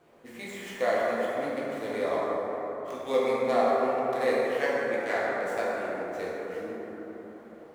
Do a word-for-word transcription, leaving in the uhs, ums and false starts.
Benefícios fiscais do investimento empresarial, regulamentado por um decreto já publicado no passado dia vinte e sete de julho,